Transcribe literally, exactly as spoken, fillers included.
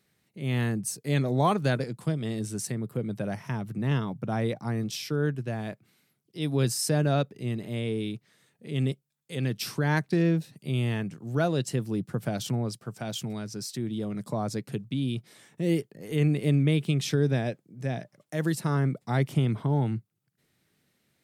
And and a lot of that equipment is the same equipment that I have now, but I, I ensured that it was set up in a in an attractive and relatively professional, as professional as a studio in a closet could be, in in making sure that that every time I came home,